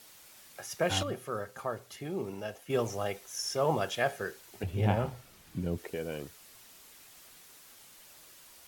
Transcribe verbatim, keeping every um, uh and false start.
Especially um, for a cartoon that feels like so much effort, you yeah, know? No kidding.